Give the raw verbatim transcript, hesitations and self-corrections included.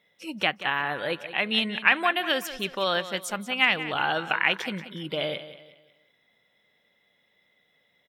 could get that. Like, I mean, I'm one of those people, if it's something I love, I can eat it.